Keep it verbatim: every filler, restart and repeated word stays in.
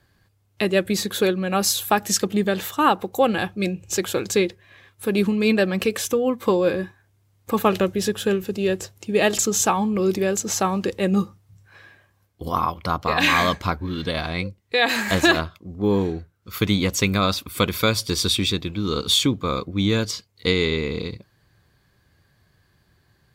at jeg er biseksuel, men også faktisk at blive valgt fra på grund af min seksualitet. Fordi hun mente, at man kan ikke stole på, øh, på folk, der er biseksuelle, fordi at de vil altid savne noget, de vil altid savne det andet. Wow, der er bare ja. meget at pakke ud der, ikke? Ja. Altså, wow. Fordi jeg tænker også, for det første, så synes jeg, det lyder super weird. Øh,